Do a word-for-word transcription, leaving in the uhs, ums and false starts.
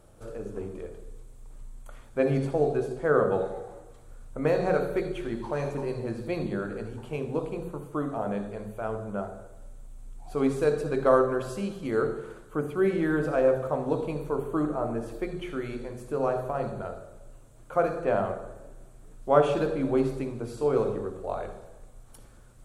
as they did. Then he told this parable. A man had a fig tree planted in his vineyard, and he came looking for fruit on it and found none. So he said to the gardener, "See here, for three years I have come looking for fruit on this fig tree, and still I find none. Cut it down. Why should it be wasting the soil?" he replied.